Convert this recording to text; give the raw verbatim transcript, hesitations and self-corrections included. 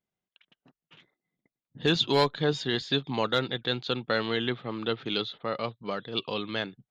His work has received modern attention primarily from the philosophy of Bertell Ollman.